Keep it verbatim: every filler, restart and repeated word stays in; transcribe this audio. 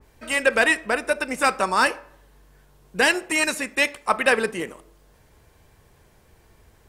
කියන බැරි බැරි තත්ත්ව නිසා තමයි දැන් තියෙන සිතෙක් අපිට අවිලා තියෙනවා.